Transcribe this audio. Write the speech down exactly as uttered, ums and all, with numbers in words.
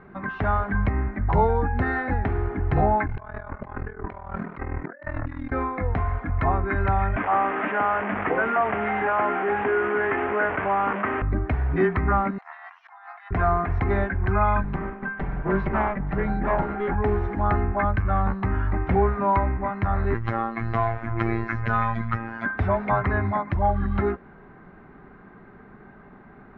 Function, coldness, more fire on the run. Radio, Babylon action. Tell them we have the lyric weapon. If France dance get wrong, we start bring down the roots man pattern. Full of knowledge and of wisdom. Some of them are come with